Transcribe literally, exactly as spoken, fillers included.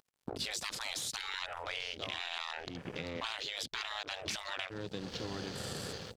he was definitely a star in the league, and well, he was better than Jordan. Better than Jordan.